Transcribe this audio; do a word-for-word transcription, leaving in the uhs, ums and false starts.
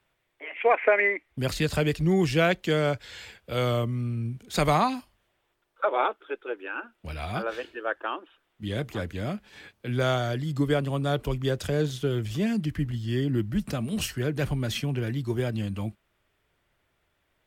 Bonsoir Samy. Merci d'être avec nous, Jacques. Euh, euh, ça va ? Ça va, très très bien. Voilà. À la veille des vacances. Bien, bien, bien. La Ligue Auvergne-Rhône-Alpes Rugby à treize vient de publier le bulletin mensuel d'information de la Ligue Auvergne. Donc,